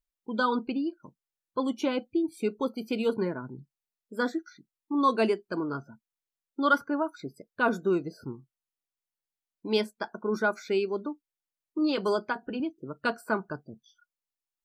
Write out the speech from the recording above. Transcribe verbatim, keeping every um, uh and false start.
куда он переехал, получая пенсию после серьезной раны, зажившей много лет тому назад, но раскрывавшейся каждую весну. Место, окружавшее его дом, не было так приветливо, как сам коттедж.